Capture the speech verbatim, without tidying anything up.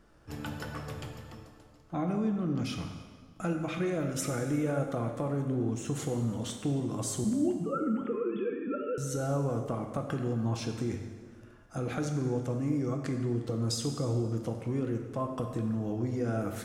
عناوين النشرة: البحرية الإسرائيلية تعترض سفن أسطول الصمود المتوجه إلى غزة وتعتقل الناشطين. الحزب الوطني يؤكد تمسكه بتطوير الطاقة النووية